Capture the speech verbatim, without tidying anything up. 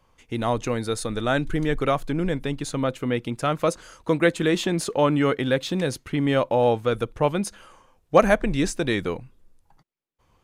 He now joins us on the line. Premier, good afternoon, and thank you so much for making time for us. Congratulations on your election as Premier of uh, the province. What happened yesterday, though?